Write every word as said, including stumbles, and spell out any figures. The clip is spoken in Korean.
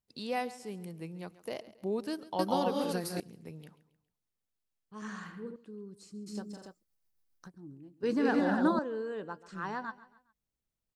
이해할 수 있는 능력 대 모든 언어를 구사할 수 있는 능력. 아, 이것도 진짜 가장 없네. 왜냐면 언어를 막 다양한